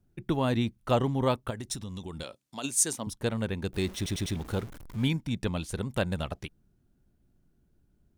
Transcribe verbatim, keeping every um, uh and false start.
ട്ടുവാരി കറുമുറ കടിച്ചു തിന്നുകൊണ്ട് മത്സ്യസംസ്കരണ രംഗത്തെ ശുചിമുഖർ മീൻതീറ്റ മത്സരം തന്നെ നടത്തി